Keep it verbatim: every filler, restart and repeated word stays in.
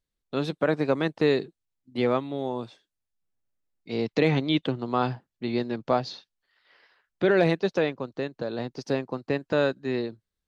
Entonces prácticamente llevamos eh, tres añitos nomás viviendo en paz. Pero la gente está bien contenta, la gente está bien contenta de,